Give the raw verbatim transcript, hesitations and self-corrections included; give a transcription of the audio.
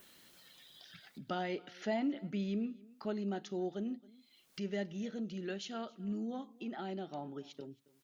Bei Fan-Beam-Kollimatoren divergieren die Löcher nur in eine Raumrichtung.